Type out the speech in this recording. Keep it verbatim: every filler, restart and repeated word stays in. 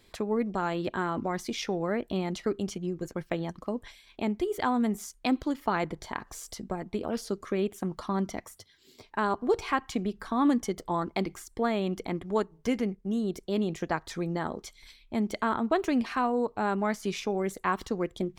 toured by uh, Marcy Shore and her interview with Rafayenko. And these elements amplify the text, but they also create some context. Uh, what had to be commented on and explained, and what didn't need any introductory note? And uh, I'm wondering how uh, Marcy Shore's afterword can